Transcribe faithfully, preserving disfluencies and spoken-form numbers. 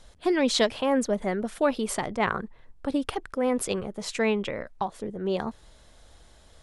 Henry shook hands with him before he sat down, but he kept glancing at the stranger all through the meal.